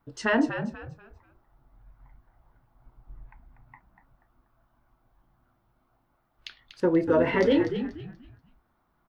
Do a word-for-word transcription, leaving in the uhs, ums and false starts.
ten, ten, so we've got a heading,